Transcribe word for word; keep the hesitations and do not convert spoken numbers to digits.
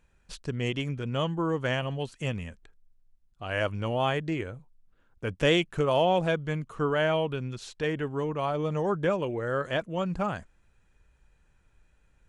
estimating the number of animals in it. I have no idea that they could all have been corralled in the state of Rhode Island or Delaware at one time.